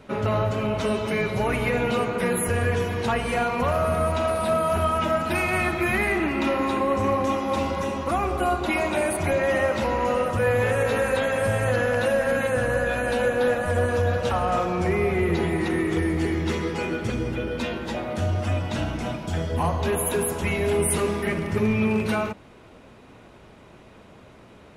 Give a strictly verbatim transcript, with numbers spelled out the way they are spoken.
Tanto que voy a enloquecer, hay amor divino, pronto tienes que volver a mí. A veces pienso que tú nunca